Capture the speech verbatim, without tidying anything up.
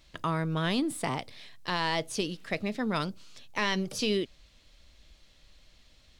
our mindset uh, to, correct me if I'm wrong, um, to